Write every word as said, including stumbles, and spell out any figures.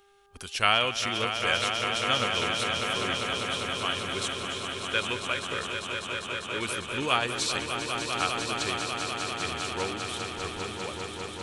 But the child she loved best was none of those in the fine whiskers that looked like her. It was the blue-eyed saint at the top of the table in his robes of purple and white.